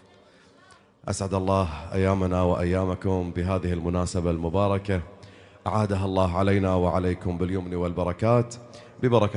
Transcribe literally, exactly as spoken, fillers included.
أسعد الله أيامنا وأيامكم بهذه المناسبة المباركة، أعادها الله علينا وعليكم باليمن والبركات ببركة